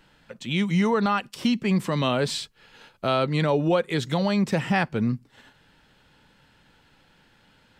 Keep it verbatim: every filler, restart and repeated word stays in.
You, you are not keeping from us, uh, you know, what is going to happen